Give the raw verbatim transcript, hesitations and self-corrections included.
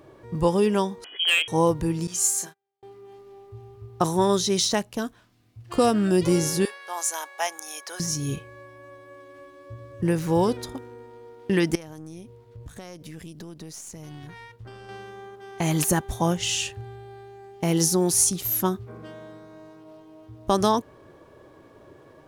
brûlant, robe lisse, rangés chacun comme des œufs dans un panier d'osier. Le vôtre, le dernier, près du rideau de Seine. Elles approchent, elles ont si faim. Pendant